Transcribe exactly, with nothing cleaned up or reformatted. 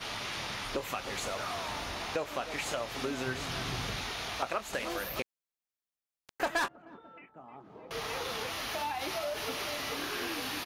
Go fuck yourself. Go fuck yourself, losers. Fuck it, I'm staying for it.